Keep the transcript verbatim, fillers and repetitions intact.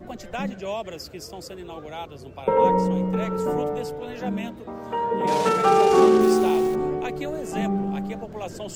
A quantidade de obras que estão sendo inauguradas no Paraná, que são entregues, fruto desse planejamento e organização do Estado. Aqui é um exemplo, aqui a população